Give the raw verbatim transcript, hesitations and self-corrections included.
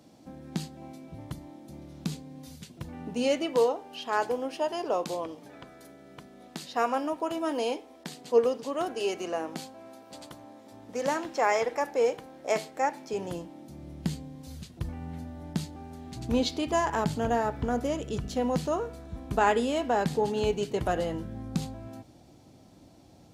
দিয়ে দিব স্বাদ অনুসারে লবণ, সামান্য পরিমাণে হলুদ গুঁড়ো দিয়ে দিলাম, দিলাম চায়ের কাপে এক কাপ চিনি। মিষ্টিটা আপনারা আপনাদের ইচ্ছে মতো বাড়িয়ে বা কমিয়ে দিতে পারেন।